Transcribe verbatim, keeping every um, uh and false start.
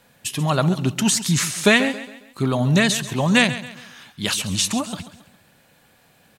justement l'amour de tout ce qui fait que l'on est ce que l'on est. Il y a son histoire,